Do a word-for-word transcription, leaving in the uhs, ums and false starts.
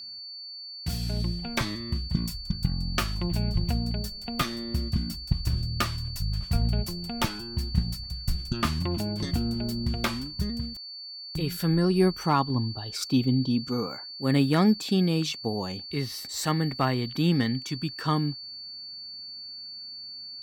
A Familiar Problem by Stephen D. Brewer. When a young teenage boy is summoned by a demon to become